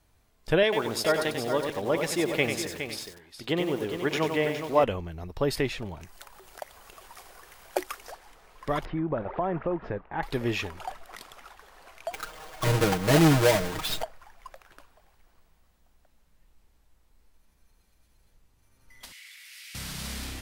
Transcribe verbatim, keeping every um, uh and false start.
Today we're going to start taking a look at the Legacy of Kain series, beginning with the original game Blood Omen on the PlayStation one. Brought to you by the fine folks at Activision and their many waters.